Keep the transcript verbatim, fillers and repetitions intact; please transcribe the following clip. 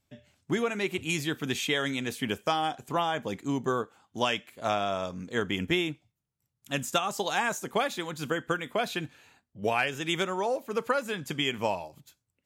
We want to make it easier for the sharing industry to th- thrive, like Uber, like um, Airbnb. And Stossel asked the question, which is a very pertinent question, why is it even a role for the president to be involved?